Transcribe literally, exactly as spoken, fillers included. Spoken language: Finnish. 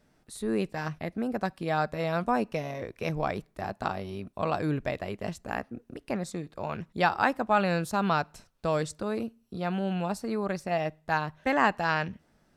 syitä, että minkä takia teidän on vaikea kehua itseä tai olla ylpeitä itsestä, että mitkä ne syyt on. Ja aika paljon samat toistui, ja muun muassa juuri se, että pelätään